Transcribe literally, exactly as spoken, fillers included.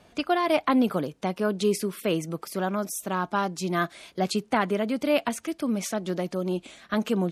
Particolare a Nicoletta, che oggi su Facebook, sulla nostra pagina La Città di Radio tre, ha scritto un messaggio dai toni anche molto